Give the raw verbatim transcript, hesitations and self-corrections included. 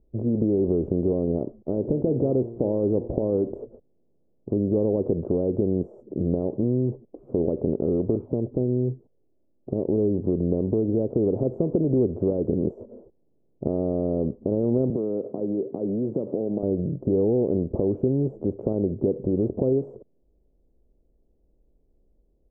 G B A version growing up. I think I got as far as a part where you go to like a dragon's mountain for like an herb or something. I don't really remember exactly, but it had something to do with dragons. Uh, and I remember I I used up all my gil and potions just trying to get through this place.